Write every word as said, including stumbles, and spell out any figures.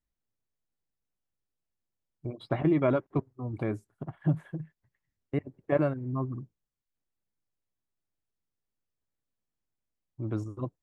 مستحيل يبقى لابتوب ممتاز. هي دي فعلا النظرة. بالظبط.